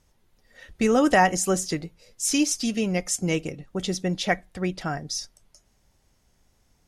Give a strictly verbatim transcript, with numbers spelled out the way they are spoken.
Below that is listed "See Stevie Nicks Naked", which has been checked three times.